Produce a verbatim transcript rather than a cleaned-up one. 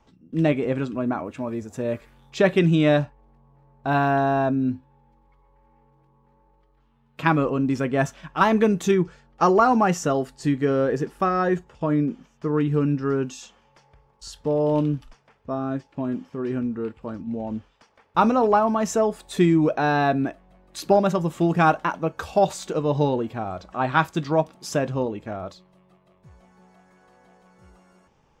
negative. It doesn't really matter which one of these I take. Check in here. Um, camo undies, I guess. I'm going to allow myself to go, is it five point three hundred spawn? five point three hundred point one. I'm going to allow myself to um, spawn myself the full card at the cost of a holy card. I have to drop said holy card.